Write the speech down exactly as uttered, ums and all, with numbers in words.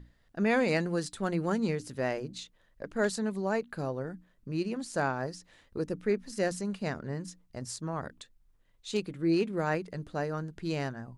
Marion was twenty-one years of age, a person of light color, medium size, with a prepossessing countenance, and smart. She could read, write, and play on the piano.